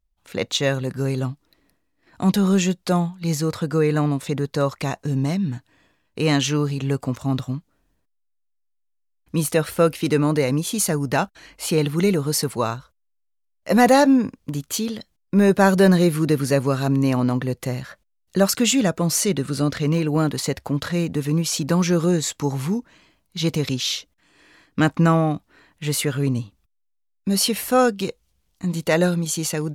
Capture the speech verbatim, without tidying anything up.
Fletcher le goéland. En te rejetant, les autres goélands n'ont fait de tort qu'à eux-mêmes, et un jour ils le comprendront. Mister Fogg fit demander à Missis Aouda si elle voulait le recevoir. « Madame, dit-il, me pardonnerez-vous de vous avoir amenée en Angleterre? Lorsque j'eus la pensée de vous entraîner loin de cette contrée devenue si dangereuse pour vous, j'étais riche. Maintenant, je suis ruiné. » « Monsieur Fogg, dit alors Missis Aouda,